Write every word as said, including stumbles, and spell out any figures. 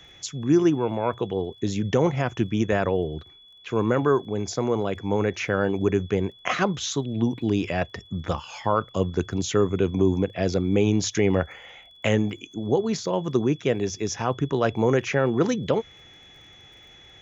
What's really remarkable is you don't have to be that old to remember when someone like Mona Charen would have been absolutely at the heart of the conservative movement as a mainstreamer. And what we saw over the weekend is is how people like Mona Charen really don't